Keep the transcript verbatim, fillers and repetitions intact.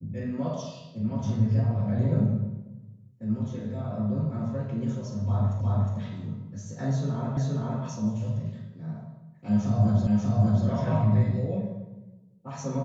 الماتش الماتش اللي كان على ايوه. ارضهم الماتش اللي كان على ارضهم انا في رايي كان يخلص اربعة مفتاحين، بس اليسون عمل عمل احسن ماتش في التاريخ. انا انا بص- انا اه بص- انا بص- انا اه بصراحه بصراحه بالنسبه لي هو احسن